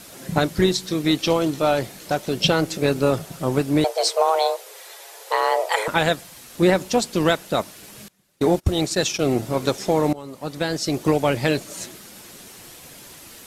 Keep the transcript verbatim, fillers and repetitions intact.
I'm pleased to be joined by Doctor Chan together uh, with me this morning. And I have, we have just wrapped up the opening session of the Forum on Advancing Global Health